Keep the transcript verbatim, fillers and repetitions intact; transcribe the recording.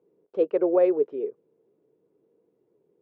Take it away with you.